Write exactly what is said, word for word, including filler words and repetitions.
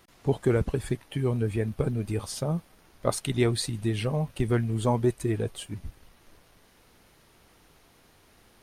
pour que la préfecture ne vienne pas nous dire ça, parce qu'il y a aussi des gens qui veulent nous embêter là-dessus.